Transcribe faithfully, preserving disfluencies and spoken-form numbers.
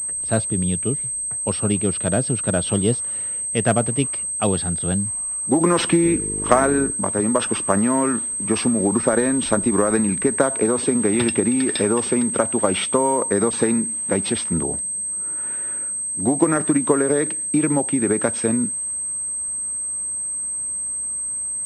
zazpi minutuz, osorik euskaraz, euskaraz soilez, eta batetik hau esan zuen. Guk noski, Jal, Batallón Basko Espainol, Josu Muguruzaren, Santi Broaden hilketak, edozein gehiagikeri, edozein tratu gaizto, edozein gaitzesten dugu. Guk onarturiko legeek irmoki debekatzen